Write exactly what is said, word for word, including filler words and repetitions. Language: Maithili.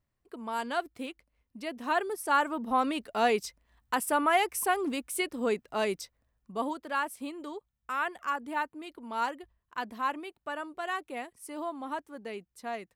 मानब थिक जे धर्म सार्वभौमिक अछि आ समयक सङ्ग विकसित होइत अछि, बहुत रास हिन्दू आन आध्यात्मिक मार्ग आ धार्मिक परम्परा केँ सेहो महत्व दैत छथि।